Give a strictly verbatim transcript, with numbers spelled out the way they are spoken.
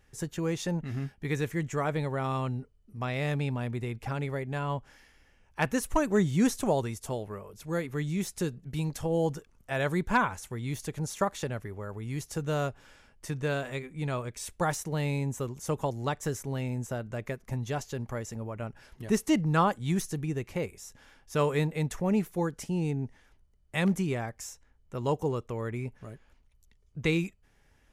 situation. Mm-hmm. Because if you're driving around Miami, Miami-Dade County right now, at this point, we're used to all these toll roads. We're, we're used to being told at every pass. We're used to construction everywhere. We're used to the to the you know express lanes, the so-called Lexus lanes that, that get congestion pricing and whatnot. Yep. This did not used to be the case. So in, in twenty fourteen, M D X, the local authority, right. they